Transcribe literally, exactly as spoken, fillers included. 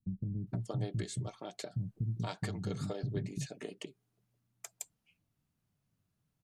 Anfonebus marchnata ac ymgyrchoedd wedi targedu.